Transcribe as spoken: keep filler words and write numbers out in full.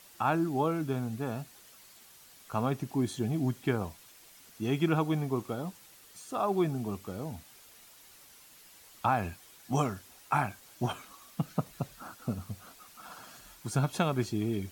알월 되는데 가만히 듣고 있으려니 웃겨요. 얘기를 하고 있는 걸까요? 싸우고 있는 걸까요? 알, 월, 알, 월. 무슨 합창하듯이